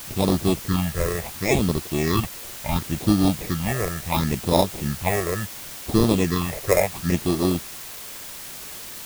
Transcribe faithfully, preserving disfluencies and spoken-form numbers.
twenty fifteen Paris Calendar Accord, after two weeks of warm time to talks in Thailand, Canada against talks Mister Earth